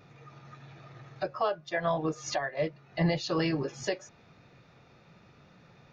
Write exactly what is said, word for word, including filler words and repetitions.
A club journal was started, initially with six